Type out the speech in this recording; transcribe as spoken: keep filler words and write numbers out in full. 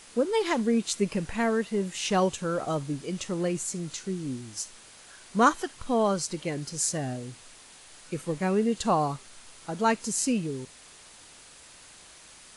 When they had reached the comparative shelter of the interlacing trees, Moffat paused again to say, "If we're going to talk, I'd like to see you."